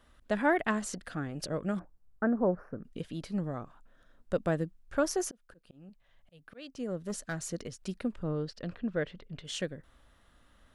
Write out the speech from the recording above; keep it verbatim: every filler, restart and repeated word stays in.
The hard acid kinds are no, unwholesome if eaten raw, but by the process of cooking, a great deal of this acid is decomposed and converted into sugar.